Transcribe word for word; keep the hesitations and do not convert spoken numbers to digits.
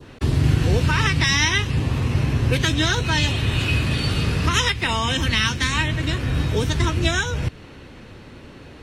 Ủa khó hả ta? Để tao nhớ coi. Khó hả trời, hồi nào ta? Để tao nhớ. Ủa sao tao không nhớ?